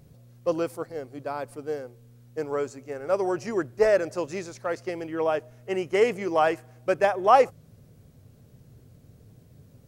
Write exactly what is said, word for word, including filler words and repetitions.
but live for Him who died for them and rose again. In other words, you were dead until Jesus Christ came into your life, and He gave you life, but that life